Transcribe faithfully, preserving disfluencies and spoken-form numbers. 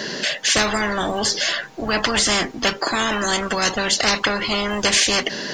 Several moles represent the Crommelin brothers after whom the ship